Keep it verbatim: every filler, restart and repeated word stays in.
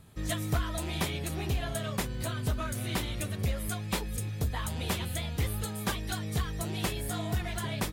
Just follow me, cause we need a little controversy, cause it feels so empty without me. I said this looks like a job for me, so everybody